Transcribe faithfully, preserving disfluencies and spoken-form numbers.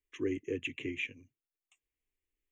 freight education.